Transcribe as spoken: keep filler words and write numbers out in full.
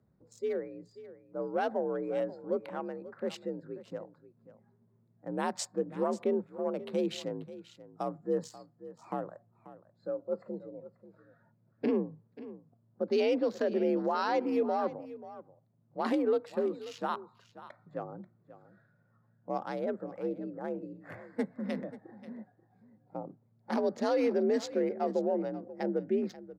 series, the revelry is, look how many Christians we killed. And that's the drunken fornication of this harlot. So let's continue. But the angel said to me, why do you marvel? Why do you look so shocked, John? Well, I am from A D ninety. um, I will tell you the mystery of the woman and the beast